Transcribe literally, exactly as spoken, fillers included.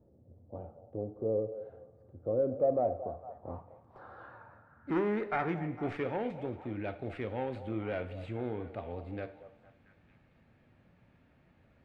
Voilà, donc euh, c'est quand même pas mal, quoi. Hein. Et arrive une conférence, donc euh, la conférence de la vision euh, par ordinateur.